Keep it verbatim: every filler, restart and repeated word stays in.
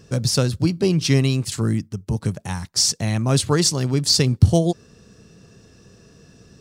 Episodes, we've been journeying through the book of Acts, and most recently we've seen Paul